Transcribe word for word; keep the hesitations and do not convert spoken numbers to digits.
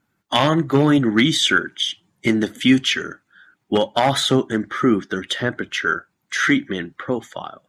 Ongoing research in the future will also improve their temperature treatment profile.